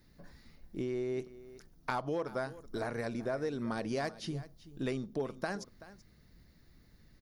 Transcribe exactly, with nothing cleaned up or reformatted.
eh, aborda la realidad del mariachi, la importancia